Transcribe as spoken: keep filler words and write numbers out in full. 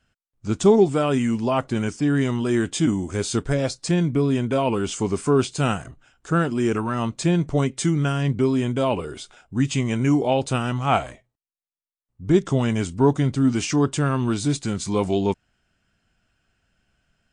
The total value locked in Ethereum Layer two has surpassed ten billion dollars for the first time, currently at around ten point two nine billion dollars, reaching a new all-time high. Bitcoin has broken through the short-term resistance level of